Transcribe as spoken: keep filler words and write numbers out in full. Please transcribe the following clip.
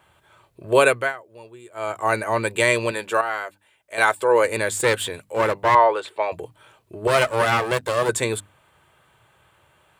What about when we uh on on the game winning drive and I throw an interception or the ball is fumbled? What or I let the other team